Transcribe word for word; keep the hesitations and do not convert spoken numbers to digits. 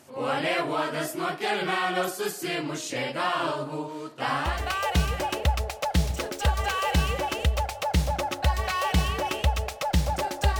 Ole vodas nuo kelmelio susimušė galvutą.